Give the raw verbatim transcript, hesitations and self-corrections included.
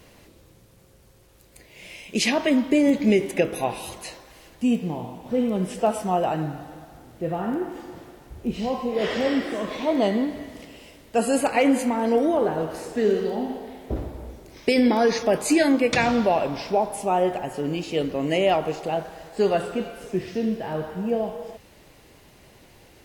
Ich habe ein Bild mitgebracht. Dietmar, bring uns das mal an die Wand. Ich hoffe, ihr könnt es erkennen. Das ist eins meiner Urlaubsbilder. Bin mal spazieren gegangen, war im Schwarzwald, also nicht hier in der Nähe, aber ich glaube, sowas gibt es bestimmt auch hier.